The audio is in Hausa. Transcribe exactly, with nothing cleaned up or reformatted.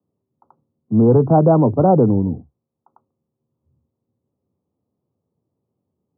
Mairo ta dama fura da nono.